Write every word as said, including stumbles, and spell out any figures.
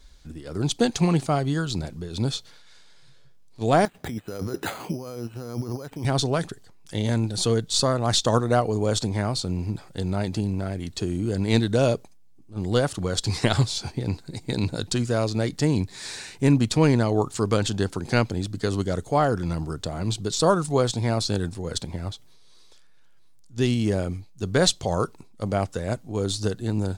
to the other, and spent twenty-five years in that business. The last piece of it was uh, with Westinghouse Electric. And so it started, I started out with Westinghouse in, in nineteen ninety-two and ended up and left Westinghouse in, in uh, two thousand eighteen. In between, I worked for a bunch of different companies because we got acquired a number of times, but started for Westinghouse, ended for Westinghouse. The, um, the best part about that was that in the